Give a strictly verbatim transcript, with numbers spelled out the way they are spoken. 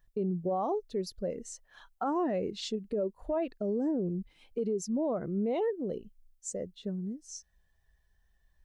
In Walter's place, I should go quite alone. It is more manly, said Jonas.